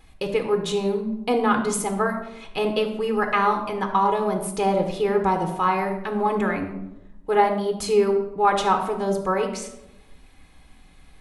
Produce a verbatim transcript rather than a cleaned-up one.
if it were June and not December, and if we were out in the auto instead of here by the fire, I'm wondering, would I need to watch out for those brakes?